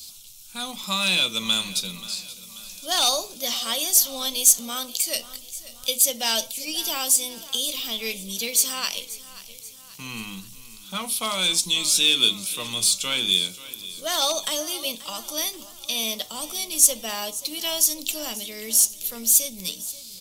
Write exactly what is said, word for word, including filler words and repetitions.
How high are the mountains? Well, the highest one is Mount Cook. It's about three thousand eight hundred meters high. Hmm. How far is New Zealand from Australia? Well, I live in Auckland, and Auckland is about two thousand kilometers from Sydney.